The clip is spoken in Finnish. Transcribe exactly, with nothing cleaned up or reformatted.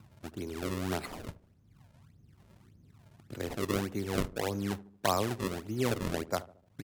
linna. Presidentillä on paljon vieraita